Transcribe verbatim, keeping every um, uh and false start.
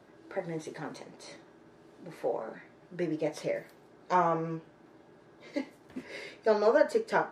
pregnancy content before baby gets here. Um, y'all know that TikTok